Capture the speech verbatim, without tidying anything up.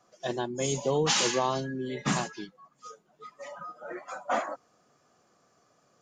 And I made those around me happy.